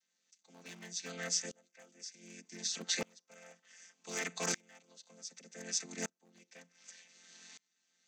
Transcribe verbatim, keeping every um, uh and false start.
Como bien mencionas, el alcalde sí dio instrucciones para poder coordinarnos con la Secretaría de Seguridad Pública.